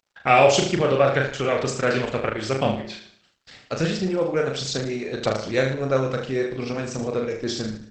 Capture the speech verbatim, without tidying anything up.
A o szybkich ładowarkach przy autostradzie można prawie już zapomnieć. A co się zmieniło w ogóle na przestrzeni czasu? Jak wyglądało takie podróżowanie samochodem elektrycznym